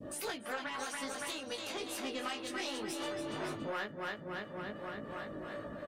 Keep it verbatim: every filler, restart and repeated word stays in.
Sleep paralysis demon takes me in my dreams. What, what, what, what, what, what, what?